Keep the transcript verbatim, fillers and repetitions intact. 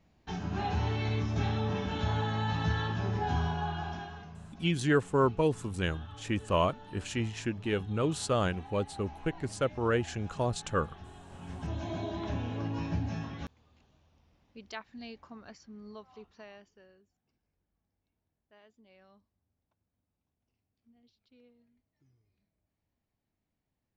Easier for both of them, she thought, if she should give no sign of what so quick a separation cost her. We definitely come to some lovely places. There's Neil. And there's Jill.